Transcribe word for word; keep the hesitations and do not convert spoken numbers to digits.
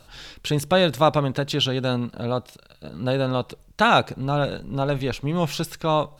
Przy Inspire dwa pamiętacie, że jeden lot, na jeden lot, tak, no ale, no ale wiesz, mimo wszystko